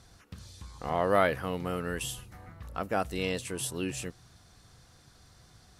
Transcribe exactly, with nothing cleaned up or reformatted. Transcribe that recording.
Alright, homeowners, I've got the answer solution.